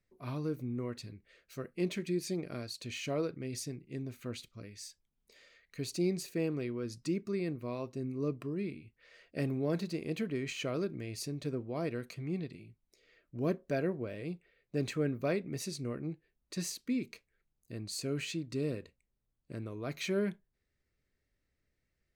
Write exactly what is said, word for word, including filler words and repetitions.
Olive Norton, for introducing us to Charlotte Mason in the first place. Christine's family was deeply involved in L'Abri and wanted to introduce Charlotte Mason to the wider community. What better way than to invite Missus Norton to speak? And so she did. And the lecture?